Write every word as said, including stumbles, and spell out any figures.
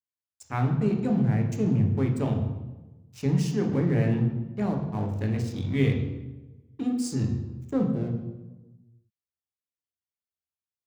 常被用来劝勉会众，行事为人要讨神的喜悦，因此顺服